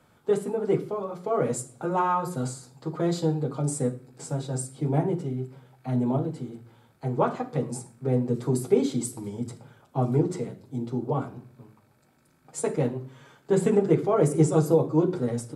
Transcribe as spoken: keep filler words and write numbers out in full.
The symbiotic for forest allows us to question the concepts such as humanity, animality, and what happens when the two species meet or mutate into one. Second, the symbiotic forest is also a good place to